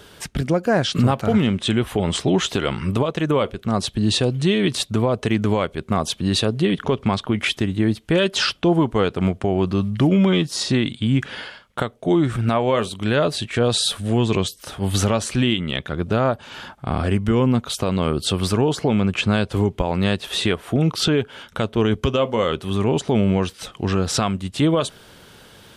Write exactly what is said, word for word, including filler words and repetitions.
предлагая что-то. Напомним телефон слушателям. два три два пятнадцать пятьдесят девять, два три два пятнадцать пятьдесят девять, код Москвы четыреста девяносто пять. Что вы по этому поводу думаете и какой, на ваш взгляд, сейчас возраст взросления, когда ребенок становится взрослым и начинает выполнять все функции, которые подобают взрослому, может уже сам детей воспитывать?